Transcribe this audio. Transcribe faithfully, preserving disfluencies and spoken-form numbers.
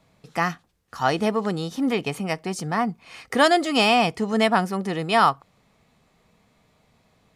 그러니까 거의 대부분이 힘들게 생각되지만 그러는 중에 두 분의 방송 들으며